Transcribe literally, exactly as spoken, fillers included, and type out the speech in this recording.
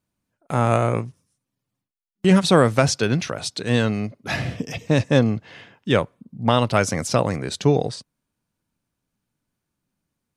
uh, you have sort of a vested interest in, in, you know, monetizing and selling these tools.